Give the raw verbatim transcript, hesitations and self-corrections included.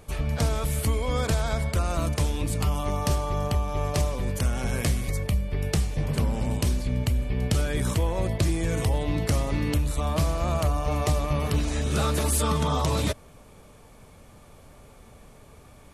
voorrecht dat ons altijd tot bij God weer om kan gaan. Laat ons allemaal